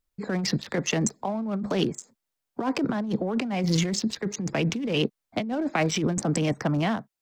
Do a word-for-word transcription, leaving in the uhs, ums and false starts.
recurring subscriptions all in one place. Rocket Money organizes your subscriptions by due date and notifies you when something is coming up.